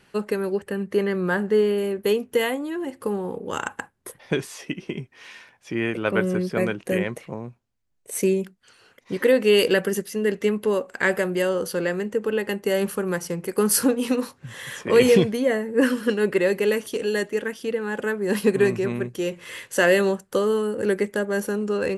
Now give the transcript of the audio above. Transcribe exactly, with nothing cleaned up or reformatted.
Los que me gustan tienen más de veinte años, es como, wow, Sí, sí, es es la como percepción del impactante. tiempo. Sí, yo creo que la percepción del tiempo ha cambiado solamente por la cantidad de información que consumimos hoy en Sí. día. No creo que la, gi- la Tierra gire más rápido, yo creo que es Ujú. porque sabemos todo lo que está pasando